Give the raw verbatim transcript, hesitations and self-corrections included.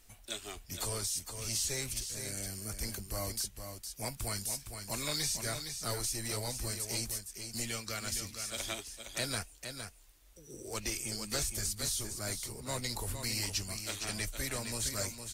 Uh-huh. Because, because he saved, he saved um, I think about, about one point, one point, on Lonisiga, I would say we are one point eight million Ghana cedis. And, and, or the investors, so like, not in coffee, and they paid almost like